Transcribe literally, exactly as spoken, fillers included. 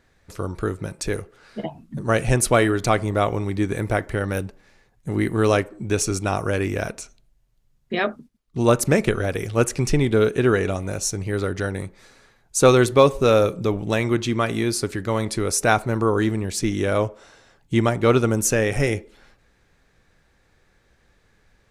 for improvement too. Yeah. Right. Hence why you were talking about when we do the impact pyramid, we were like, this is not ready yet. Yep. Let's make it ready. Let's continue to iterate on this. And here's our journey. So there's both the, the language you might use. So if you're going to a staff member or even your C E O, you might go to them and say, hey,